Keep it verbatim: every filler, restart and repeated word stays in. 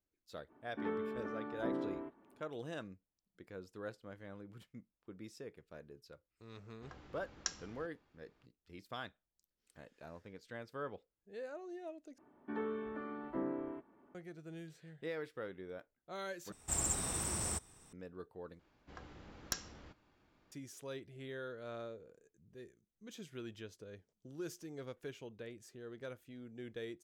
Sorry, happy because I could actually cuddle him because the rest of my family would would be sick if I did so. Mm-hmm. But don't worry, he's fine. I, I don't think it's transferable. Yeah, I don't, yeah, I don't think so. I'll get to the news here. Yeah, we should probably do that. All right. So mid-recording. See Slate here, uh, they, which is really just a listing of official dates here. We got a few new dates.